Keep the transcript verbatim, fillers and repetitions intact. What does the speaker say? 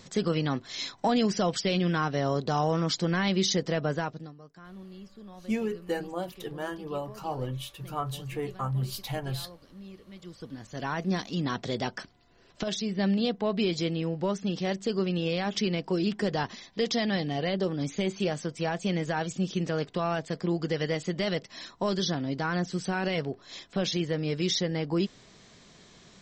Hercegovinom. On je u saopštenju naveo da ono što najviše treba Zapadnom Balkanu nisu nove... Hewitt then left Emmanuel College to concentrate on his tennis. Mir, međusobna saradnja i napredak. Fašizam nije pobijeđen i u Bosni i Hercegovini je jači nego ikada, rečeno je na redovnoj sesiji Asocijacije nezavisnih intelektualaca Krug devedeset devet, održanoj danas u Sarajevu. Fašizam je više nego ikada